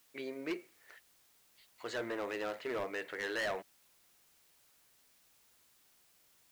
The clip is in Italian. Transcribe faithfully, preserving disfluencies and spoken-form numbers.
bimbi, così almeno vede un attimino. Mi ha detto che lei ha un